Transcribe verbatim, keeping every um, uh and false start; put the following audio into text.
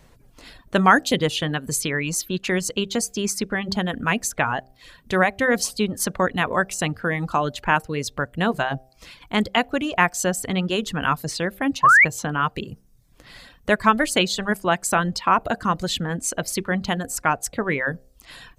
The March edition of the series features H S D Superintendent Mike Scott, Director of Student Support Networks and Career and College Pathways Brooke Nova, and Equity, Access, and Engagement Officer Francesca Sanapi. Their conversation reflects on top accomplishments of Superintendent Scott's career,